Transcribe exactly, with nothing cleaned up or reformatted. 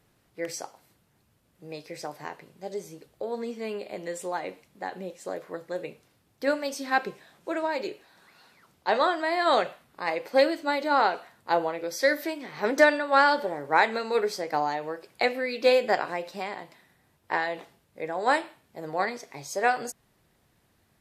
yourself. Make yourself happy. That is the only thing in this life that makes life worth living. Do what makes you happy. What do I do? I'm on my own. I play with my dog. I want to go surfing. I haven't done it in a while, but I ride my motorcycle. I work every day that I can. And you know what? In the mornings, I sit out in the